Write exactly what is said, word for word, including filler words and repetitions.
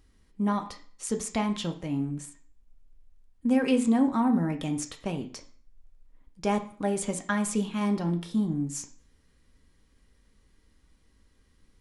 not substantial things. There is no armor against fate. Death lays his icy hand on kings.